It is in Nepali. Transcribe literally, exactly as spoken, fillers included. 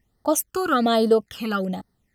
कस्तो रमाइलो खेलौना।